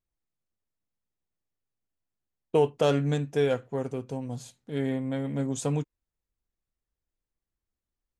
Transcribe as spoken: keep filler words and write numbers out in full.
Totalmente de acuerdo, Tomás. Eh, me, me gusta mucho.